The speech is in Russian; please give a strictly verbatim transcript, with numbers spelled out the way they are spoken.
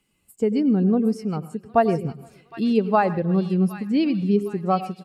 один ноль ноль восемнадцать. Это полезно. И Viber ноль девяносто девять двести двадцать